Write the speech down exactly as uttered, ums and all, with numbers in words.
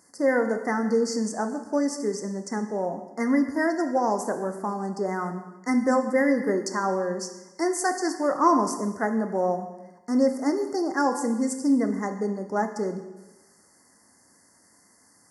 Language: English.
care of the foundations of the cloisters in the temple, and repaired the walls that were fallen down, and built very great towers, and such as were almost impregnable. And if anything else in his kingdom had been neglected,